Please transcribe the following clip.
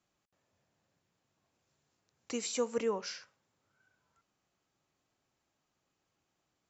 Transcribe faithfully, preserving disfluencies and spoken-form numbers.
ты все врешь